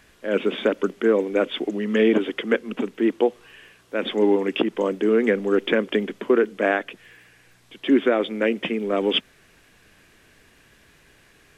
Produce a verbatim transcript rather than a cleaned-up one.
as a separate bill, and that's what we made as a commitment to the people. That's what we want to keep on doing, and we're attempting to put it back to two thousand nineteen levels